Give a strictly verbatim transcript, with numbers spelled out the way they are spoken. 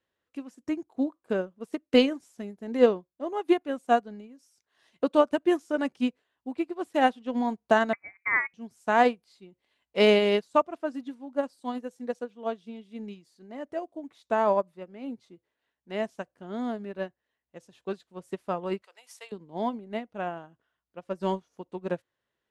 Que você tem cuca, você pensa, entendeu? Eu não havia pensado nisso. Eu tô até pensando aqui, o que que você acha de eu montar na de um site, eh, só para fazer divulgações, assim, dessas lojinhas de início, né, até eu conquistar, obviamente, né, essa câmera, essas coisas que você falou aí, que eu nem sei o nome, né, para para fazer uma fotografia.